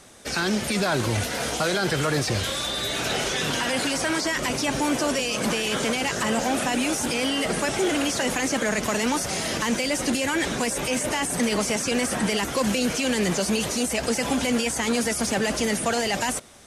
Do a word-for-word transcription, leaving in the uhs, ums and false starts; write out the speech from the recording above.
Anne Hidalgo. Adelante, Florencia. A ver, Julio, estamos ya aquí a punto de, de tener a Laurent Fabius. Él fue primer ministro de Francia, pero recordemos, ante él estuvieron pues estas negociaciones de la COP veintiuno en el dos mil quince. Hoy se cumplen diez años, de eso se habló aquí en el Foro de la Paz.